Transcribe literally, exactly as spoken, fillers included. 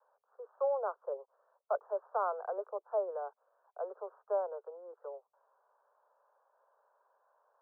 She saw nothing but her son, a little paler, a little sterner than usual.